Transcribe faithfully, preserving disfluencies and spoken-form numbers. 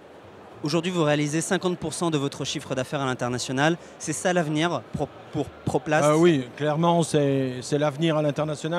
Aujourd'hui, vous réalisez cinquante pour cent de votre chiffre d'affaires à l'international. C'est ça l'avenir pour, pour ProPlast? euh, Oui, clairement, c'est l'avenir à l'international.